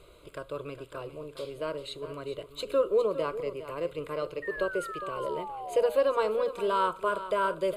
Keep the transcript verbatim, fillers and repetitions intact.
indicator medical, monitorizare și urmărire. Ciclul unu de acreditare, prin care au trecut toate spitalele, se referă mai mult la partea de